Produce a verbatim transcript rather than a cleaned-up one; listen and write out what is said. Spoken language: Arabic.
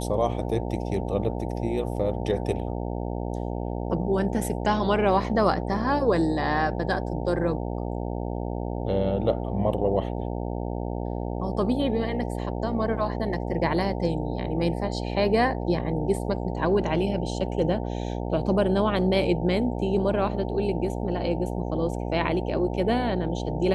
بصراحة تعبت كثير، تغلبت كثير فرجعت لها. طب وانت سبتها مرة واحدة وقتها ولا بدأت تتدرج؟ آه لا، مرة واحدة. هو طبيعي بما انك سحبتها مرة واحدة انك ترجع لها تاني، يعني ما ينفعش حاجة يعني جسمك متعود عليها بالشكل ده، تعتبر نوعا ما ادمان، تيجي مرة واحدة تقول للجسم لا يا جسم خلاص كفاية عليك قوي كده، انا مش هديلك